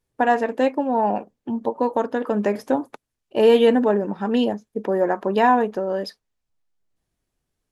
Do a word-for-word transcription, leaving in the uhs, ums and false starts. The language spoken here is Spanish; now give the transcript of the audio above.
Para hacerte como un poco corto el contexto, ella y yo nos volvimos amigas, tipo yo la apoyaba y todo eso.